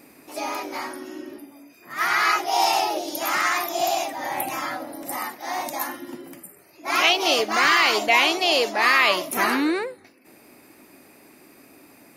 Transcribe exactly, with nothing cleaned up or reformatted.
दाहिने बाएं दाहिने बाएं थम